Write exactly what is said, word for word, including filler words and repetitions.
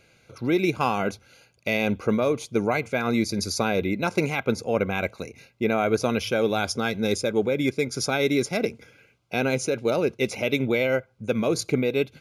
really hard and promote the right values in society, nothing happens automatically. You know, I was on a show last night and they said, well, where do you think society is heading? And I said, well, it, it's heading where the most committed